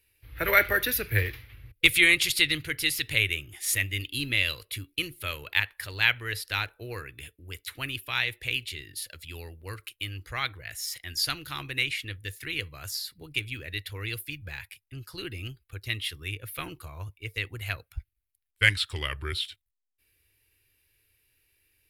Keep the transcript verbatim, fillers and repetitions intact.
How do I participate? If you're interested in participating, send an email to info at Calabrus dot org with twenty-five pages of your work in progress, and some combination of the three of us will give you editorial feedback, including, potentially, a phone call if it would help. Thanks, Calabrist.